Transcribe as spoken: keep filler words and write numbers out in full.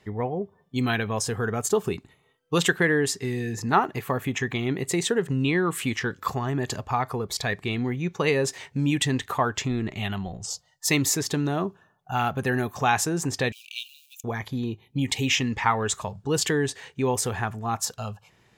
roll, you might have also heard about Stillfleet. Ballistic Critters is not a far future game. It's a sort of near future climate apocalypse type game where you play as mutant cartoon animals. Same system though, uh, but there are no classes. Instead, wacky mutation powers called blisters. You also have lots of